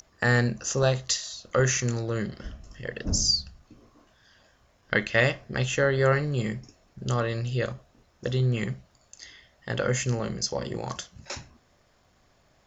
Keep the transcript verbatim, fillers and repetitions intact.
and select Ocean Loom. Here it is. Okay, make sure you're in New, not in here, but in New, and Ocean Loom is what you want.